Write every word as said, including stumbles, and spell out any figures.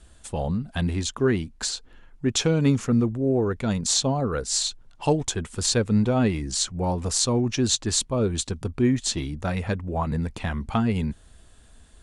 Xenophon and his Greeks, returning from the war against Cyrus, halted for seven days while the soldiers disposed of the booty they had won in the campaign.